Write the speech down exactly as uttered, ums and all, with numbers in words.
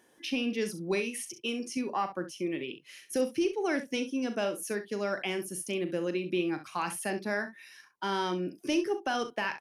changes waste into opportunity. So if people are thinking about circular and sustainability being a cost center, um, think about that